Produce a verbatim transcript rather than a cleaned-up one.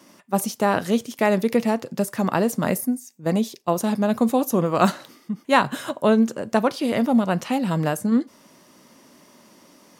Was sich da richtig geil entwickelt hat, das kam alles meistens, wenn ich außerhalb meiner Komfortzone war. Ja, und da wollte ich euch einfach mal dran teilhaben lassen.